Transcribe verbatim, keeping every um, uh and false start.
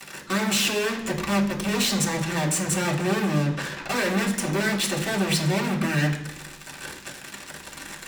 I'm sure the palpitations I've had since I've known you are enough to blanch the feathers of any bird.